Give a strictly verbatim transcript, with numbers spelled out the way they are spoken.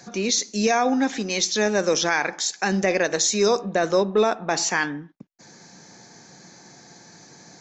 frontis hi ha una finestra de dos arcs en degradació de doble vessant.